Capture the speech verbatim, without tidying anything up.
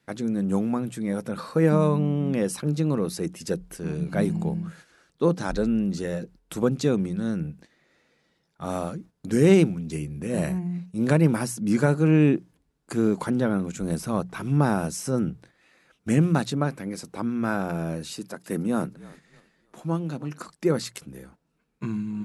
가지고 있는 욕망 중에 어떤 허영의 음. 상징으로서의 디저트가 음. 있고 또 다른 이제 두 번째 의미는 어, 뇌의 문제인데 음. 인간이 맛, 미각을 그 관장하는 것 중에서 단맛은 맨 마지막 단계에서 단맛이 딱 되면 포만감을 극대화시킨대요. 음.